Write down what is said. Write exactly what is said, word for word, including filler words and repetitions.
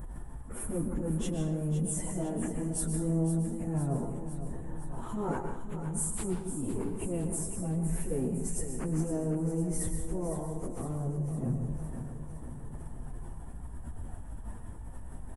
For the giant's head is blown out, hot and sticky against my face as I lay sprawled on him.